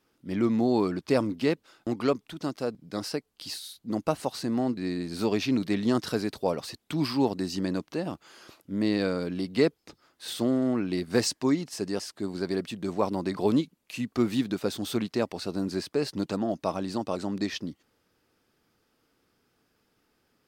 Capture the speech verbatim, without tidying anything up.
Mais le mot, le terme guêpe englobe tout un tas d'insectes qui n'ont pas forcément des origines ou des liens très étroits. Alors c'est toujours des hyménoptères, mais euh, les guêpes sont les vespoïdes, c'est-à-dire ce que vous avez l'habitude de voir dans des grenouilles, qui peut vivre de façon solitaire pour certaines espèces, notamment en paralysant par exemple des chenilles.